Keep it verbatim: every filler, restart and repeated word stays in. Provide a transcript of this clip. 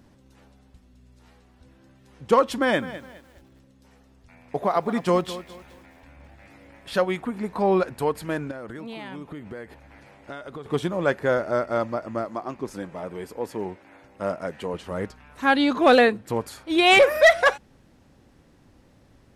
Georgeman. Okay, Abudi George. Shall we quickly call Georgeman uh, real, yeah. quick, real quick back? Because uh, you know, like uh, uh, my, my, my uncle's name, by the way, is also uh, uh, George, right? How do you call it? George. Yes.